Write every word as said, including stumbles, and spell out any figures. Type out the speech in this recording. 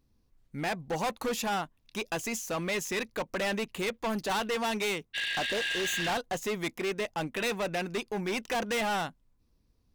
ਮੈਂ ਬਹੁਤ ਖੁਸ਼ ਹਾਂ ਕਿ ਅਸੀਂ ਸਮੇਂ ਸਿਰ ਕੱਪੜਿਆਂ ਦੀ ਖੇਪ ਪਹੁੰਚਾ ਦੇਵਾਂਗੇ ਅਤੇ ਇਸ ਨਾਲ ਅਸੀਂ ਵਿਕਰੀ ਦੇ ਅੰਕੜੇ ਵਧਣ ਦੀ ਉਮੀਦ ਕਰਦੇ ਹਾਂ।